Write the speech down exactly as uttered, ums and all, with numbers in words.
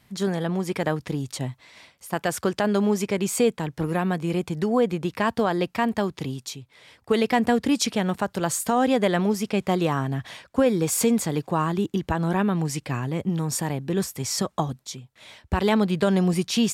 Nella musica d'autrice. State ascoltando Musica di Seta, il programma di Rete due dedicato alle cantautrici, quelle cantautrici che hanno fatto la storia della musica italiana, quelle senza le quali il panorama musicale non sarebbe lo stesso oggi. Parliamo di donne musiciste,